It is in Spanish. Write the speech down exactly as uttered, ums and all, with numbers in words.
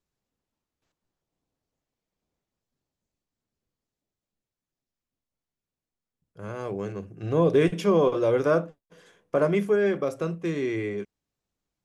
Ah, bueno. No, de hecho, la verdad, para mí fue bastante